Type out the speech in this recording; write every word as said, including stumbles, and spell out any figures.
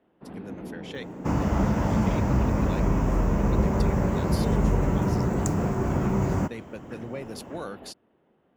to give them a fair shake. They, but the way this works